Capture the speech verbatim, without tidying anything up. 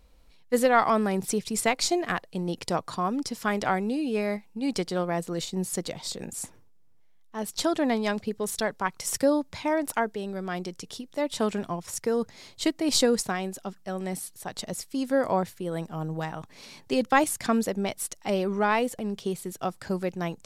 Visit our online safety section at inique dot com to find our New Year, New Digital Resolutions suggestions. As children and young people start back to school, parents are being reminded to keep their children off school should they show signs of illness such as fever or feeling unwell. The advice comes amidst a rise in cases of covid nineteen